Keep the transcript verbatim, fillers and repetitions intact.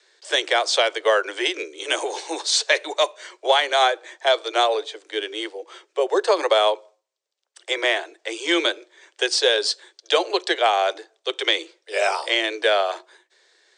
think outside the Garden of Eden. You know, we'll say, well, why not have the knowledge of good and evil? But we're talking about a man, a human that says, don't look to God, look to me. Yeah. And uh,